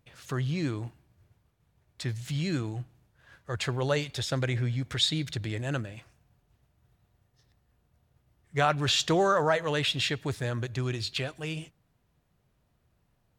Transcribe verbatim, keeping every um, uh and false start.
for you to view or to relate to somebody who you perceive to be an enemy. God, restore a right relationship with them, but do it as gently